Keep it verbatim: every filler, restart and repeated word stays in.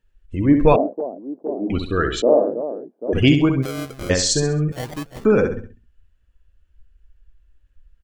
He replied he was very sorry, but he would move as soon as he could.